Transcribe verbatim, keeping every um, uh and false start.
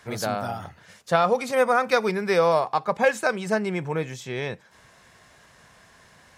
그렇습니다. 자, 호기심 해봐 함께하고 있는데요. 아까 팔삼이사 님이 보내주신